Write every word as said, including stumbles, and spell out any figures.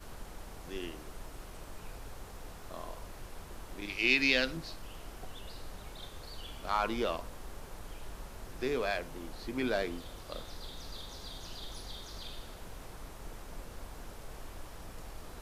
the uh, the Aryans, Arya, they were the civilized persons.